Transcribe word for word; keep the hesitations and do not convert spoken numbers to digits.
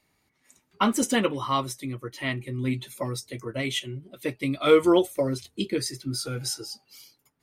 Unsustainable harvesting of rattan can lead to forest degradation, affecting overall forest ecosystem services.